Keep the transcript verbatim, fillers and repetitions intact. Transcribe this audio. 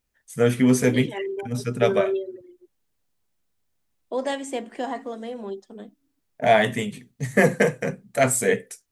Senão acho que você é bem Já tímido no seu deu na trabalho. minha mente. Ou deve ser porque eu reclamei muito, né? Ah, entendi. Tá certo.